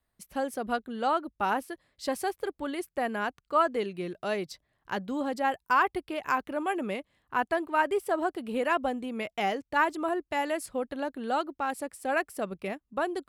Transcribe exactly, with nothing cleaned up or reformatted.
स्थलसभक लगपास सशस्त्र पुलिस तैनात कऽ देल गेल अछि आ दू हजार आठ के आक्रमणमे आतंकवादीसभक घेराबन्दीमे आयल ताजमहल पैलेस होटलक लगपासक सड़कसभकेँ बन्द